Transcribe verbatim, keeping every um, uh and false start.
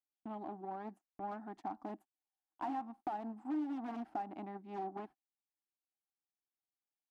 little awards for her chocolates. I have a fun, really, really fun interview with